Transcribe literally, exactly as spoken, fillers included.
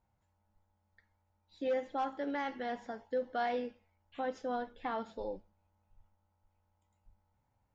She is one of the members of the Dubai Cultural Council.